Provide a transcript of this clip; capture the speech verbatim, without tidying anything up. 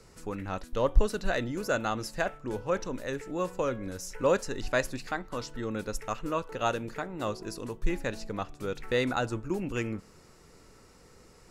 gefunden hat. Dort postete ein User namens Pferdblue heute um elf Uhr folgendes: Leute, ich weiß durch Krankenhausspione, dass Drachenlord gerade im Krankenhaus ist und O P fertig gemacht wird. Wer ihm also Blumen bringen